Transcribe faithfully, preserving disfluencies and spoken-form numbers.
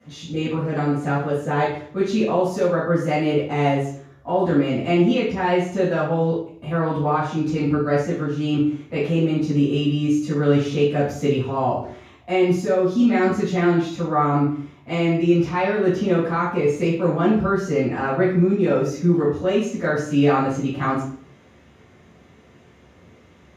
neighborhood on the southwest side, which he also represented as alderman. And he had ties to the whole Harold Washington progressive regime that came into the eighties to really shake up City Hall. And so he mounts a challenge to Rahm, and the entire Latino caucus, save for one person, uh, Rick Munoz, who replaced Garcia on the city council,